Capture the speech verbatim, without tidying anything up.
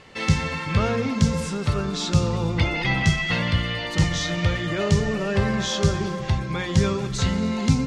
每一次分手总是没有泪水，没有尽